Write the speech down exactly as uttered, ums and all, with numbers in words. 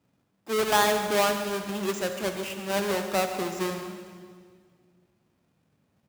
Gulai Daun Ubi is a traditional local cuisine.